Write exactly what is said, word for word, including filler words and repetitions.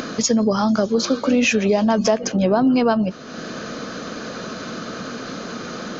ndetse n'ubuhanga buzwi kuri Juliana byatumye bamwe bamwita